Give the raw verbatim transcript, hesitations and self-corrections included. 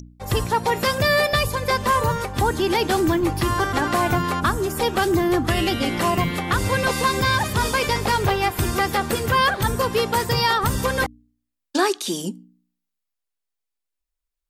सिख्लाफोरजोंनो नायसनजाथारा बदिलाय दंमोन थिखुला बारा आंनि सेरबांनो बोलो गैथारा आंखौ नुफ्लांना सानबायदों जाम्बाया सिख्ला जाफिनबा हामगौ बिबाजैया आंखौ Likey